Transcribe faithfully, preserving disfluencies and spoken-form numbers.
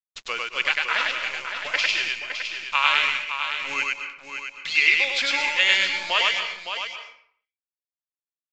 But, like, I, I have a question. I would, would be able to, and might, might